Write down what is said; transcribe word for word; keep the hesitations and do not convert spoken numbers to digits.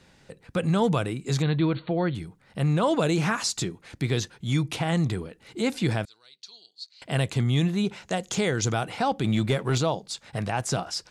But nobody is going to do it for you. And nobody has to, because you can do it if you have the right tools and a community that cares about helping you get results. And that's us.